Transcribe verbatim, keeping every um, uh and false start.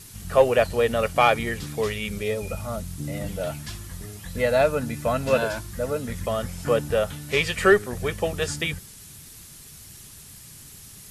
Cole would have to wait another five years before he'd even be able to hunt. And uh, yeah, that wouldn't be fun, would no. it? That wouldn't be fun. But uh, he's a trooper. We pulled this Steve